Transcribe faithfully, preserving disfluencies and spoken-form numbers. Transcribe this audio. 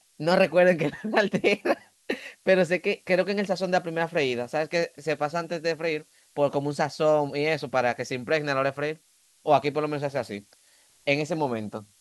No recuerdo en qué la altera, pero sé que creo que en el sazón de la primera freída, ¿sabes? Que se pasa antes de freír por como un sazón y eso para que se impregne a la hora de freír. O aquí por lo menos se hace así, en ese momento.